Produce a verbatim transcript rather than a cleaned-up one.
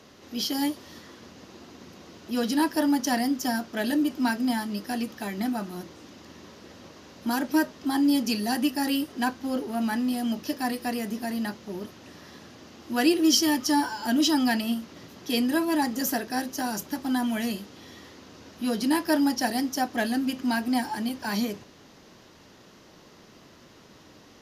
विषय योजना कर्मचाऱ्यांच्या प्रलंबित मागण्या निकालित काढण्याबाबत मार्फत माननीय जिल्हाधिकारी नागपूर व माननीय मुख्य कार्यकारी अधिकारी नागपूर वरील विषयाच्या अनुषंगाने केंद्र व राज्य सरकारच्या आस्थापनामुळे योजना कर्मचाऱ्यांच्या प्रलंबित मागण्या अनेक आहेत।